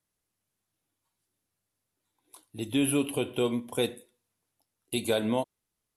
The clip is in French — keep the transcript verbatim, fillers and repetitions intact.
Les deux autres tomes prêtent également